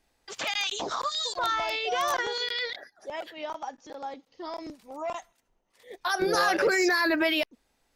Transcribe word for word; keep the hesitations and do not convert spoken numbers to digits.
Okay. Oh my god. Yeah, we are about to like come right. I'm not including that in the video.